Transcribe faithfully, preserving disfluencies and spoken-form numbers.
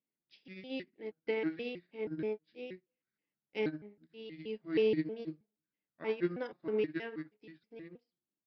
G, and G, Wei Min. Are you not familiar with these names?